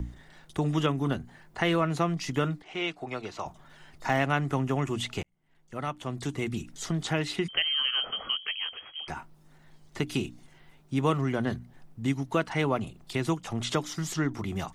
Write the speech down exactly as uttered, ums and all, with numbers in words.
동부정부는 타이완섬 주변 해해 공역에서 다양한 병종을 조직해 연합 전투 대비 순찰 실전 있다. 특히 이번 훈련은 미국과 타이완이 계속 정치적 술수를 부리며